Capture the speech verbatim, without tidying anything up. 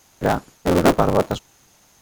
Europar Batasunean